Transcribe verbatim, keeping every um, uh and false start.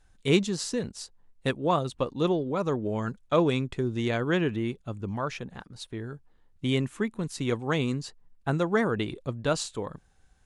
Ages since, it was but little weather-worn owing to the aridity of the Martian atmosphere, the infrequency of rains, and the rarity of dust storms.